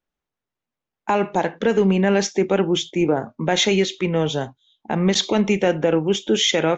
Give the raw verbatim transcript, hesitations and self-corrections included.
Al parc predomina l'estepa arbustiva, baixa i espinosa, amb més quantitat d'arbustos xeròfits.